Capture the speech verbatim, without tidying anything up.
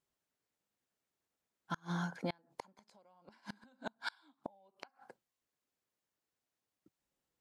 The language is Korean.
아 그냥 단타처럼. 어 딱